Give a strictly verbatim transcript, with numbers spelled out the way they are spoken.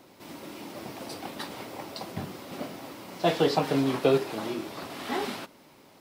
It's actually something you both can use.